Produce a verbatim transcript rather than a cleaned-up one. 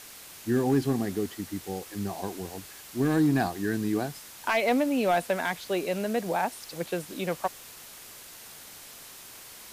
You're always one of my go-to people in the art world. Where are you now? You're in the U S? I am in the U S. I'm actually in the Midwest, which is, you know, probably